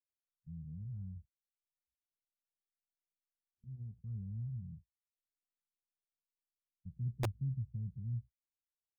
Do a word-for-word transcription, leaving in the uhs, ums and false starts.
É verdade. Pô, qual é, mano? Aquele perfil que sai também.